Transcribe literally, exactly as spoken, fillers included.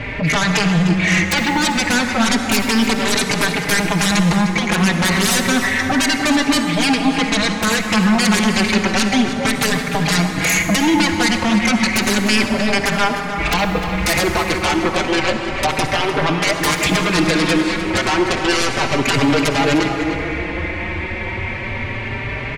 जानते नहीं। तर्जुमान विकास स्वागत कहते हैं कि भारत और पाकिस्तान की जानिब दोस्ती का हाथ बढ़ रहा था, मगर इसका मतलब ये नहीं कि सरहद पार से होने वाली दहशतगर्दी बर्दाश्त की जाए। दिल्ली में अखबारी कॉन्फ्रेंस के खिताब में उन्होंने कहा, अब पहल पाकिस्तान को करनी है। पाकिस्तान को हमने एक्शनेबल इंटेलिजेंस प्रदान कर दिया है आतंकी हमले के बारे में।